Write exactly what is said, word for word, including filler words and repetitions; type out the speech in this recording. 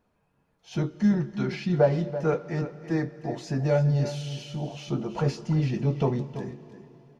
Ce culte shivaïte était pour ces derniers source de prestige et d'autorité.